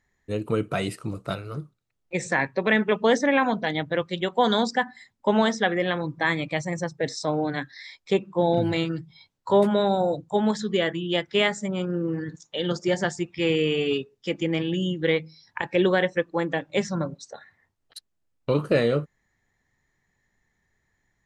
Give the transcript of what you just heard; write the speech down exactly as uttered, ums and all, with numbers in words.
el- como el país como tal, ¿no? Exacto, por ejemplo, puede ser en la montaña, pero que yo conozca cómo es la vida en la montaña, qué hacen esas personas, qué Mm. comen, cómo, cómo es su día a día, qué hacen en, en los días así que, que tienen libre, a qué lugares frecuentan, eso me gusta. Ok, ok.